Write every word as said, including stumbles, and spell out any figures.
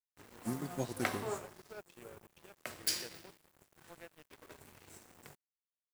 N'importe quoi.